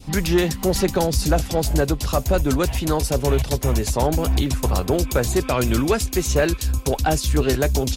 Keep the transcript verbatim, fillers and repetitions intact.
Budget, conséquence, la France n'adoptera pas de loi de finances avant le trente et un décembre. Il faudra donc passer par une loi spéciale pour assurer la continuité